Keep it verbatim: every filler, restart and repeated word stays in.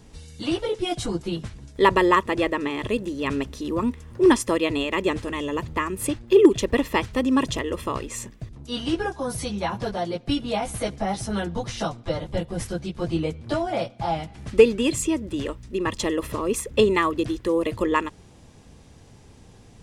Libri piaciuti: La ballata di Adamerri di Ian McEwan, Una storia nera di Antonella Lattanzi e Luce perfetta di Marcello Fois. Il libro consigliato dalle P B S Personal Bookshopper per questo tipo di lettore è Del dirsi addio di Marcello Fois e in audio editore collana